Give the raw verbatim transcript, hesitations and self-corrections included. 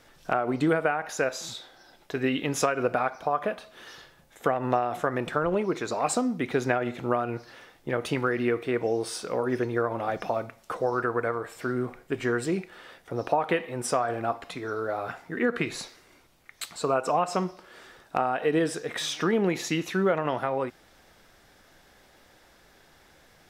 Uh, we do have access to the inside of the back pocket from uh, from internally, which is awesome because now you can run, you know, team radio cables or even your own iPod cord or whatever through the jersey from the pocket inside and up to your uh, your earpiece. So that's awesome. Uh, it is extremely see-through. I don't know how